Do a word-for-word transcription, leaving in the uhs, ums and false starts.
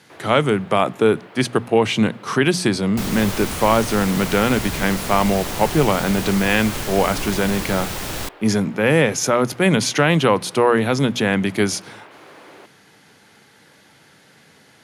COVID, but the disproportionate criticism meant that Pfizer and Moderna became far more popular and the demand for AstraZeneca isn't there. So it's been a strange old story, hasn't it, Jan? Because